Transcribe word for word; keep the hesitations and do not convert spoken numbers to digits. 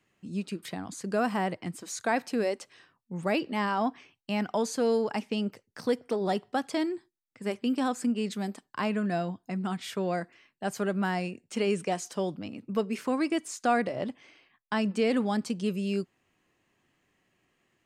YouTube channel. So go ahead and subscribe to it right now. And also, I think, click the like button because I think it helps engagement. I don't know. I'm not sure. That's what my today's guest told me. But before we get started, I did want to give you